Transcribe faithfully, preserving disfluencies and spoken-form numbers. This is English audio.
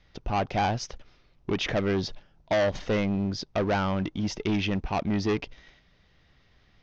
the podcast, which covers all things around East Asian pop music.